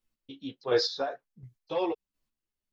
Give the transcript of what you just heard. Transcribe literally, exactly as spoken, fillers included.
y, y pues todo lo